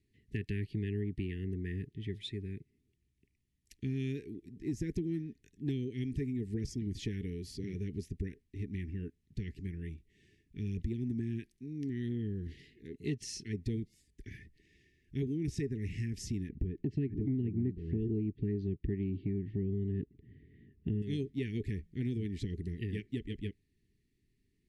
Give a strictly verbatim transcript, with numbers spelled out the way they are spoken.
that documentary Beyond the Mat. Did you ever see that? Uh, is that the one? No, I'm thinking of Wrestling with Shadows. Uh, that was the Bret Hitman Hart documentary. Uh, Beyond the Mat. Mm, it's. I don't. I want to say that I have seen it, but it's like like Mick Foley plays a pretty huge role in it. Um, oh yeah, okay. I know the one you're talking about. Yeah. Yep, yep, yep, yep.